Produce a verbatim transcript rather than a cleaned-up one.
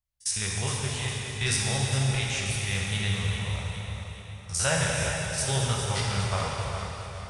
В воздухе безмолвным предчувствием неминуемого. Замерли, словно в кожаном пороге.